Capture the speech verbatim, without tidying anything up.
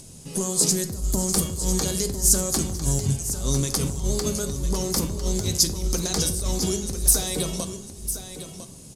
Roll straight up on your own, y'all let this all be known. I'll make you moan when my wrong from wrong, get you deep and out the song with the tiger.